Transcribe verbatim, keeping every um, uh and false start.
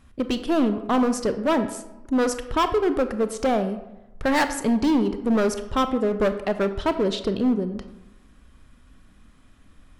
It became, almost at once, the most popular book of its day, perhaps indeed the most popular book ever published in England.